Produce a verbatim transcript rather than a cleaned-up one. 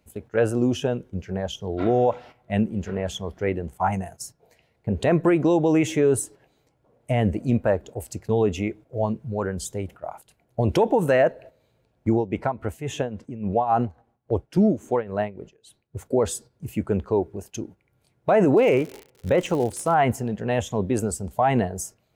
conflict resolution, international law, and international trade and finance, contemporary global issues, and the impact of technology on modern statecraft. On top of that, you will become proficient in one or two foreign languages, of course, if you can cope with two. By the way, Bachelor of Science in International Business and Finance